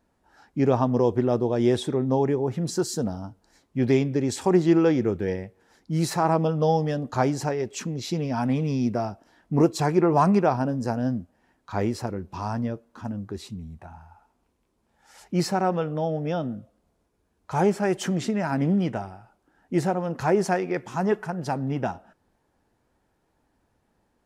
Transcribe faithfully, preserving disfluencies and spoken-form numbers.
이러함으로 빌라도가 예수를 놓으려고 힘썼으나 유대인들이 소리질러 이르되 이 사람을 놓으면 가이사의 충신이 아니니이다. 무릇 자기를 왕이라 하는 자는 가이사를 반역하는 것이니이다. 이 사람을 놓으면 가이사의 충신이 아닙니다. 이 사람은 가이사에게 반역한 자입니다.